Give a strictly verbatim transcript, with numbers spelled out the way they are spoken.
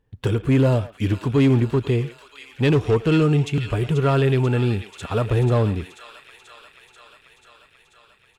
తలుపు ఇలా ఇరుక్కుపోయి ఉండిపోతే నేను హోటల్లో నుంచి బయటకు రాలేనేమోనని చాలా భయంగా ఉంది.